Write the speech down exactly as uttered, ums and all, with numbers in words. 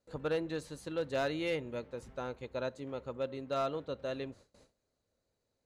ख़बरनि जो सिलसिलो जारी है। हिन वक़्तु असीं तव्हांखे कराची में ख़बर ॾींदा हलूं त तइलीम